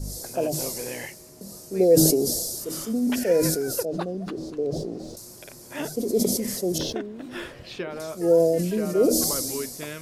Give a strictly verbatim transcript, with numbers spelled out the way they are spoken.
Oh, it's over there. Listen, the Blue Panthers are named it Listen. Put it with a potato. Shout out. Shout out to my boy Tim.